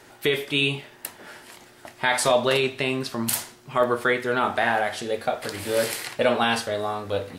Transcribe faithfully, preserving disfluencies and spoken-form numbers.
fifty hacksaw blade things from Harbor Freight. They're not bad actually, they cut pretty good. They don't last very long, but